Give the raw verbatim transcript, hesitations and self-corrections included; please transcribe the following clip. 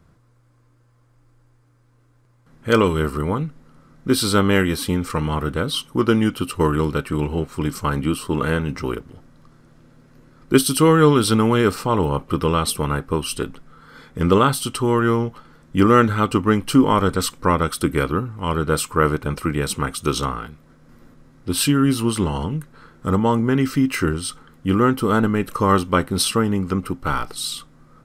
Hello everyone, this is Amer Yassin from Autodesk with a new tutorial that you will hopefully find useful and enjoyable. This tutorial is in a way a follow-up to the last one I posted. In the last tutorial, you learned how to bring two Autodesk products together, Autodesk Revit and three D S Max Design. The series was long, and among many features, you learned to animate cars by constraining them to paths.